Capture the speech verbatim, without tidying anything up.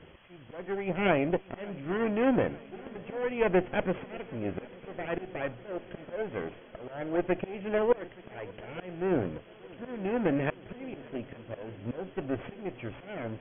Gregory Hind, and Drew Newman. The majority of its episodic music is provided by both composers, along with occasional work by Guy Moon. Drew Newman had previously composed most of the signature sounds